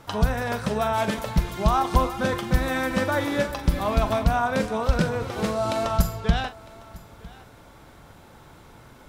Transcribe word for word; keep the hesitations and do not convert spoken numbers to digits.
واخواني واخفك من بيت او حمامك واخواني